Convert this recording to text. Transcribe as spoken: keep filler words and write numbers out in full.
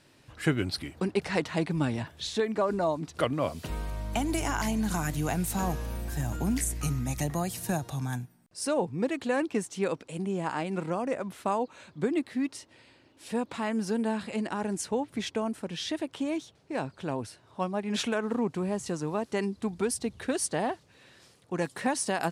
Schewinski. Und ich heiße Heike Meier. Schönen guten Abend. Guten Abend. N D R eins Radio M V. Für uns in Mecklenburg-Vorpommern. So, mit der Klörnkist hier ob N D R eins Radio M V. Bünneküt für Palmsonntag in Ahrenshoop. Wir stehen vor der Schifferkirche. Ja, Klaus, hol mal den Schlödel Ruth. Du hast ja sowas, denn du bist die Küster oder Köster,